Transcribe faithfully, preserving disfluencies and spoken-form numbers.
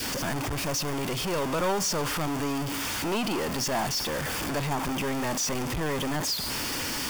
and Professor Anita Hill, but also from the media disaster that happened during that same period. And that's